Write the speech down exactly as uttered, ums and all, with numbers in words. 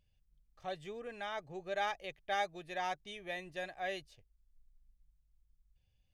खजूर ना घूघरा एकटा गुजराती व्यञ्जन अछि।